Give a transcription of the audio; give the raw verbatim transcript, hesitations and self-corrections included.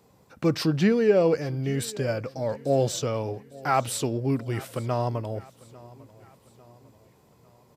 But Trujillo and Newstead are also absolutely phenomenal.